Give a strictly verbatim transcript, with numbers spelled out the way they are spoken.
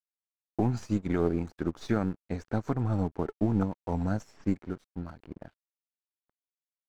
Un ciclo de instrucción está formado por uno o más ciclos máquina.